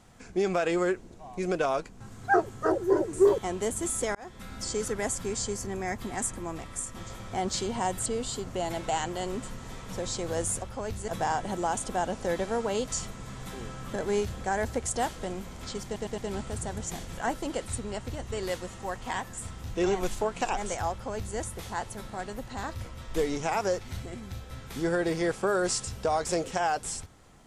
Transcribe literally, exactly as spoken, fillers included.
Me and Buddy, we're, he's my dog. And this is Sarah. She's a rescue. She's an American Eskimo mix. And she had to. She'd been abandoned. So she was a coexist about, had lost about a third of her weight. But we got her fixed up, and she's been, been with us ever since. I think it's significant. They live with four cats. They live and, with four cats? And they all coexist. The cats are part of the pack. There you have it. You heard it here first. Dogs and cats.